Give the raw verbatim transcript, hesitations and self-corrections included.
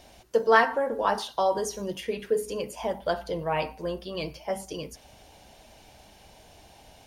The blackbird watched all this from the tree, twisting its head left and right, blinking and testing its